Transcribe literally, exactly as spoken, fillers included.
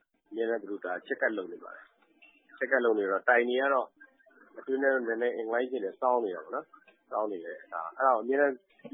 အများနဲ့သူတို့ဒါချက်ကလုံနေပါတယ်ချက်ကလုံနေတော့တိုင်နေရတော့အတွင်းထဲနည်းနည်းအင်္ဂလိပ်ချင်းနဲ့စောင်းနေတာပေါ့နော်စောင်းနေတယ်ဒါအဲ့ဒါကိုအများနဲ့